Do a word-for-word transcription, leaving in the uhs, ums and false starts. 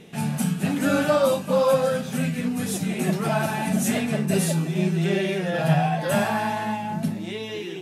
And good old boys drinking whiskey and rye, singing this'll be the day that I